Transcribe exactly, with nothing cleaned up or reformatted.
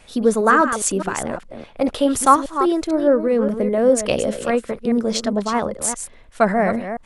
He was allowed to see Violet, and came softly into her room with a nosegay of fragrant English double violets. For her,